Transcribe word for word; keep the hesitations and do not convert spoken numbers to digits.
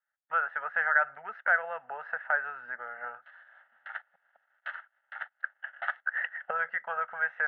Mano, se você jogar duas pérolas boas, você faz o zero já. Tanto que quando eu comecei